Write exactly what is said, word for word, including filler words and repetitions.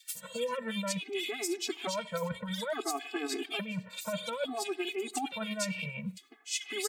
four hundred nineteen days to tell us how his whereabouts theory. I mean, Hassan, what was in April twenty nineteen? He